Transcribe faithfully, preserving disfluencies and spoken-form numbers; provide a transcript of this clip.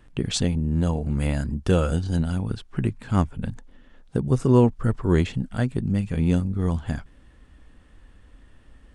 Dare say no man does, and I was pretty confident that with a little preparation I could make a young girl happy.